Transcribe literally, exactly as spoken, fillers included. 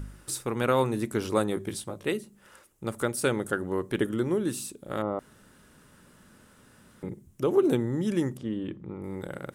Сформировало мне дикое желание его пересмотреть, но в конце мы как бы переглянулись. Довольно миленький